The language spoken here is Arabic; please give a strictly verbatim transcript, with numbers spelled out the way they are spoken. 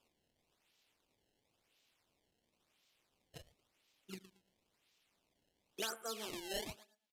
لا طبعا.